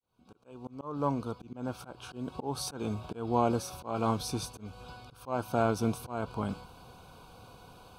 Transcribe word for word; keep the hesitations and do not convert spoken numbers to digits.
that they will no longer be manufacturing or selling their wireless fire alarm system, the five thousand Firepoint.